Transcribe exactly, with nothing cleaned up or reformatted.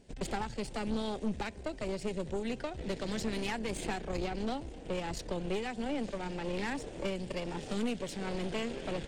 Estaba gestando un pacto que ayer se hizo público de cómo se venía desarrollando eh, a escondidas, ¿no? Y entre bambalinas, entre Amazon y personalmente por el